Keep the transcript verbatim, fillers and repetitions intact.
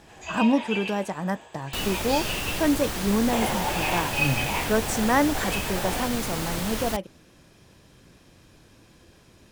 아무 교류도 하지 않았다. 그리고 현재 이혼한 상태다. 음. 그렇지만 가족들과 상의해서 원만히 해결하겠다.